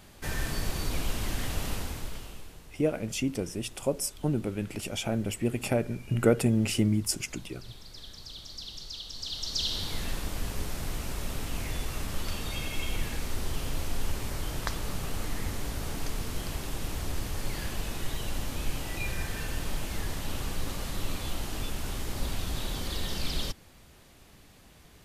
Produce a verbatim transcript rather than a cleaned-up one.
Hier entschied er sich, trotz unüberwindlich erscheinender Schwierigkeiten, in Göttingen Chemie zu studieren.